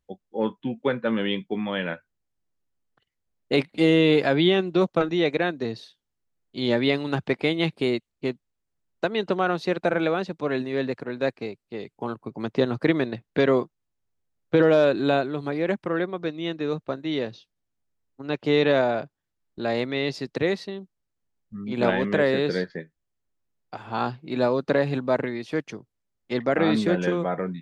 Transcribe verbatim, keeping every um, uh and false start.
O, o tú cuéntame bien cómo era. Eh, eh, habían dos pandillas grandes y habían unas pequeñas que, que también tomaron cierta relevancia por el nivel de crueldad que, que con los que cometían los crímenes, pero, pero la- la- los mayores problemas venían de dos pandillas, una que era la M S trece y la La otra es, ms trece. ajá, y la otra es el Barrio dieciocho. El Barrio Ándale, el dieciocho, barro.